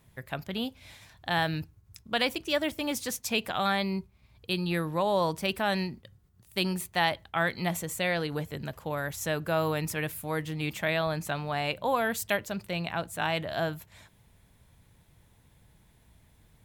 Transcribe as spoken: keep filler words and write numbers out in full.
your company. Um, but I think the other thing is just take on in your role, take on things that aren't necessarily within the core. So go and sort of forge a new trail in some way, or start something outside of